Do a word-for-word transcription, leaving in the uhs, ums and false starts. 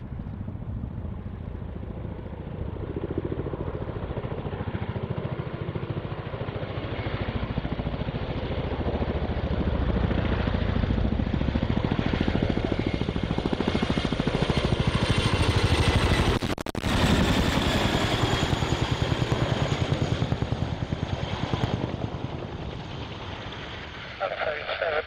seven seven